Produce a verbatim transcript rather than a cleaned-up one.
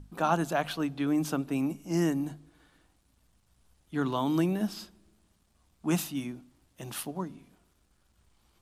God is actually doing something in your loneliness, with you, and for you.